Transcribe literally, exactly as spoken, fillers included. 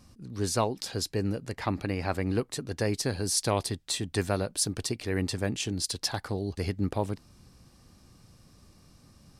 result has been that the company, having looked at the data, has started to develop some particular interventions to tackle the hidden poverty?